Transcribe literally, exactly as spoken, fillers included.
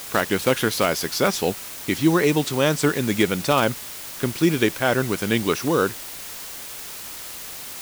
Practice exercise successful if you were able to answer in the given time, completed a pattern with an English word,